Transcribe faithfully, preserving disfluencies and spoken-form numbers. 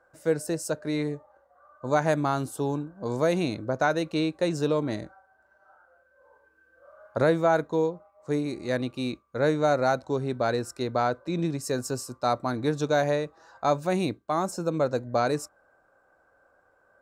फिर से सक्रिय हुआ है मानसून। वहीं बता दें कि कई ज़िलों में रविवार को हुई यानी कि रविवार रात को ही बारिश के बाद तीन डिग्री सेल्सियस तापमान गिर चुका है। अब वहीं पाँच सितंबर तक बारिश